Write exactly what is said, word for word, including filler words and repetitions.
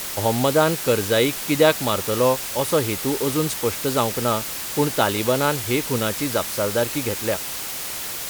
अहमदान करझाईक कित्याक मारतलो असो हेतू अजून स्पश्ट जावंक ना, पूण तालिबानान हे खूनाची जापसालदारकी घेतल्या.